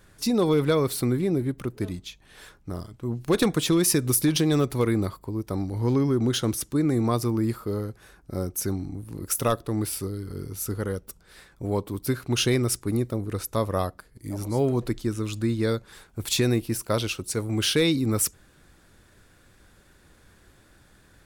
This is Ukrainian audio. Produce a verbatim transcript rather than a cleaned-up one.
Постійно виявляли все нові нові протиріччя. Потім почалися дослідження на тваринах, коли там голили мишам спини і мазали їх цим екстрактом із сигарет. От, у цих мишей на спині там виростав рак. І знову таки завжди є вчений, який скаже, що це в мишей і на спині.